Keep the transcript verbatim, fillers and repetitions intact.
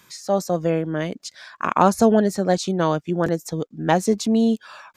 so, so very much. I also wanted to let you know if you wanted to message me